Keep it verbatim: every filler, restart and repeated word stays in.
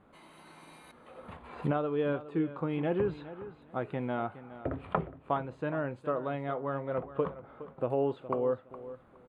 Now that we have two clean edges, I can uh, find the center and start laying out where I'm going to put the holes for